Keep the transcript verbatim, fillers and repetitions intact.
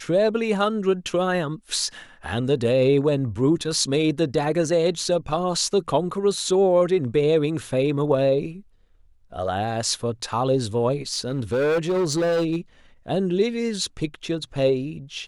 trebly hundred triumphs, and the day when Brutus made the dagger's edge surpass the conqueror's sword in bearing fame away. Alas for Tully's voice and Virgil's lay, and Livy's pictured page,